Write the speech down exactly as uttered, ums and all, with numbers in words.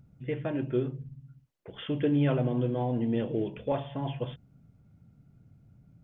Stéphane Peu pour soutenir l'amendement numéro trois cent soixante.